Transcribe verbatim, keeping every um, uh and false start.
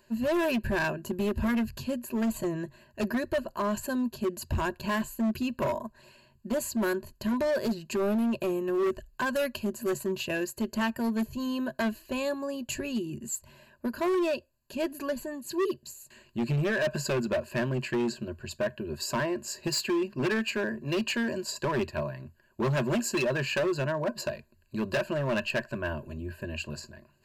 Very proud to be a part of Kids Listen, a group of awesome kids podcasts and people. This month, Tumble is joining in with other Kids Listen shows to tackle the theme of family trees. We're calling it Kids Listen Sweeps. You can hear episodes about family trees from the perspective of science, history, literature, nature, and storytelling. We'll have links to the other shows on our website. You'll definitely want to check them out when you finish listening.